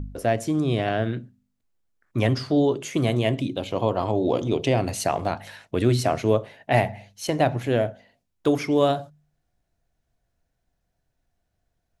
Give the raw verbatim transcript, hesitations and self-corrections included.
在今年年初，去年年底的时候，然后我有这样的想法，我就想说，哎，现在不是都说